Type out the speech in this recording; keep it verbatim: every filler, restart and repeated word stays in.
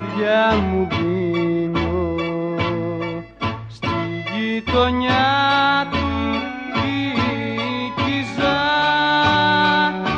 Για μου δίνω στη γειτονιά του